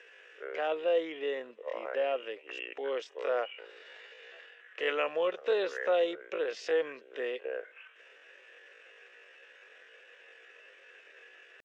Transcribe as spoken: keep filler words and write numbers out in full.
cada identidad expuesta, que la muerte está ahí presente,